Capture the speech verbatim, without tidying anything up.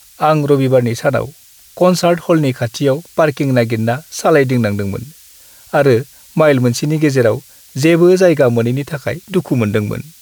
आं रबिबारनि सानाव कनसार्ट हलनि खाथियाव पार्किं नागिरना सालायदिंनांदोंमोन आरो माइल मोनसेनि गेजेराव जेबो जायगा मोनैनि थाखाय दुखु मोनदोंमोन।